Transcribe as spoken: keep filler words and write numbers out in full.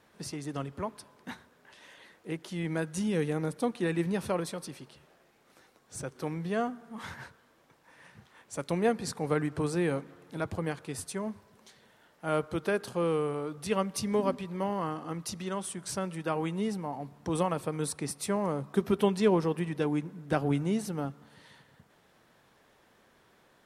spécialisé dans les plantes, et qui m'a dit euh, il y a un instant qu'il allait venir faire le scientifique. Ça tombe bien, ça tombe bien puisqu'on va lui poser euh, la première question. Euh, peut-être euh, dire un petit mot rapidement, un, un petit bilan succinct du darwinisme en posant la fameuse question euh, que peut-on dire aujourd'hui du darwinisme ?